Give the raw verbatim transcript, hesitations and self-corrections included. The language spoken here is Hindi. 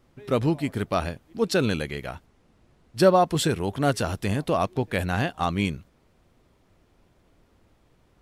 प्रभु की कृपा है, वो चलने लगेगा। जब आप उसे रोकना चाहते हैं तो आपको कहना है आमीन।